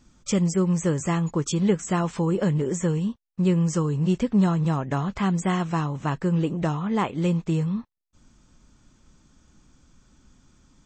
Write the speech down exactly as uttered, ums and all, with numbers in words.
Chân dung dở dang của chiến lược giao phối ở nữ giới, nhưng rồi nghi thức nho nhỏ đó tham gia vào và cương lĩnh đó lại lên tiếng.